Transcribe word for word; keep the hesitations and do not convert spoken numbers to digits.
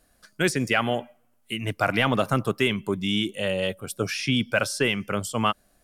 Noi sentiamo e ne parliamo da tanto tempo di eh, questo sci per sempre, insomma